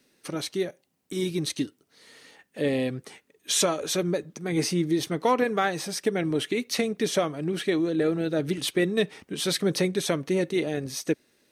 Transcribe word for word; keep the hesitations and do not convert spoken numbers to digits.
For der sker ikke en skid. Øh, så så man, man kan sige, hvis man går den vej, så skal man måske ikke tænke det som, at nu skal jeg ud og lave noget, der er vildt spændende. Så skal man tænke det som, det her det er en